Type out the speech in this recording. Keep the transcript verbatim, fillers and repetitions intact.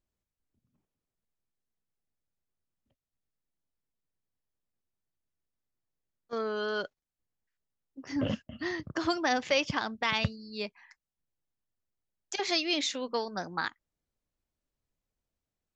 呃，功能非常单一，就是运输功能嘛。